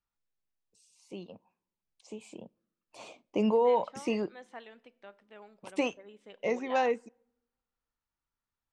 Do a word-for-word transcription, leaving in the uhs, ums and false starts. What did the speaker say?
Sí, sí, sí. De Tengo, hecho, sí, me salió un TikTok de un cuervo sí, que dice eso iba a hola. decir.